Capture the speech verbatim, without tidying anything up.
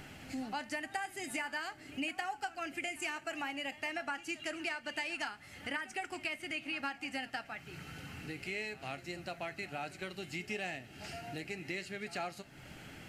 और जनता से ज्यादा नेताओं का कॉन्फिडेंस यहाँ पर मायने रखता है। मैं बातचीत करूंगी, आप बताइएगा राजगढ़ को कैसे देख रही है भारतीय जनता पार्टी? देखिए, भारतीय जनता पार्टी राजगढ़ तो जीत ही रहे हैं, लेकिन देश में भी चार सौ